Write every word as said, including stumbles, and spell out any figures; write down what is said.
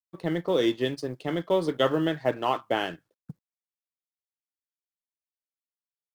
chemical agents and chemicals the government had not banned.